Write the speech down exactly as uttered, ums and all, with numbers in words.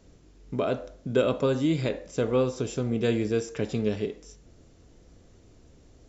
but the apology had several social media users scratching their heads